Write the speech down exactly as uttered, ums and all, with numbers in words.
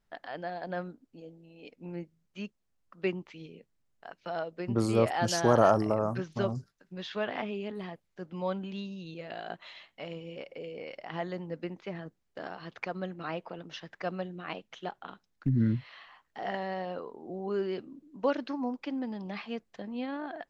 انا انا يعني مديك بنتي، فبنتي بالظبط، مش انا ورقة الا بالظبط. آه. مش ورقة هي اللي هتضمن لي آه، آه، آه، هل ان بنتي هت هتكمل معاك ولا مش هتكمل معاك، لا. مم. آه وبرضو ممكن من الناحية التانية